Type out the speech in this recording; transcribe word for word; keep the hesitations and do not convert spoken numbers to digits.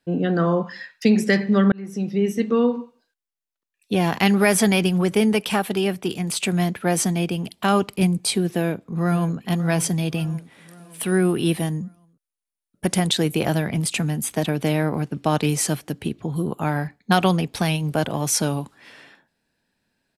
you know, things that normally is invisible. Yeah, and resonating within the cavity of the instrument, resonating out into the room, and resonating through even potentially the other instruments that are there, or the bodies of the people who are not only playing but also